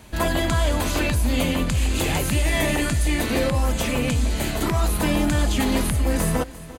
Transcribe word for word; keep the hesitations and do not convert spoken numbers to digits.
Понимаю в жизни, я верю тебе очень, просто иначе нет смысла.